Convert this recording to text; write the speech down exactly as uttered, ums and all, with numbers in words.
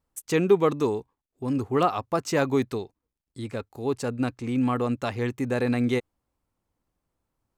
ಚೆಂಡು ಬಡ್ದು ಒಂದ್ ಹುಳ ಅಪ್ಪಚ್ಚಿ ಆಗೋಯ್ತು. ಈಗ ಕೋಚ್ ಅದ್ನ ಕ್ಲೀನ್ ಮಾಡು ಅಂತ ಹೇಳ್ತಿದಾರೆ ನಂಗೆ.